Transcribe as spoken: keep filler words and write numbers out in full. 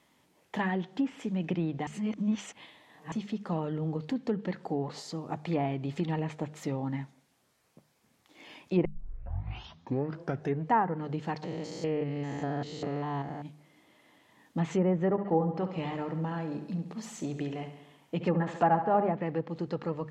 Tra altissime grida, pacificò lungo tutto il percorso a piedi fino alla stazione. I tentarono di farci, ma si resero conto che era ormai impossibile e che una sparatoria avrebbe potuto provocare